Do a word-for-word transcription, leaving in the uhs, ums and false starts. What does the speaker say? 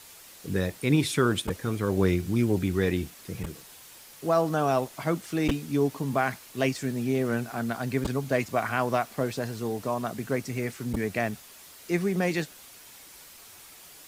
that any surge that comes our way, we will be ready to handle. Well, Noel, hopefully you'll come back later in the year and, and, and give us an update about how that process has all gone. That'd be great to hear from you again. If we may just